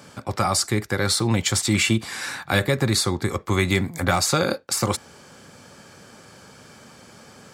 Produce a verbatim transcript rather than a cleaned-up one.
otázky, které jsou nejčastější. A jaké tedy jsou ty odpovědi? Dá se s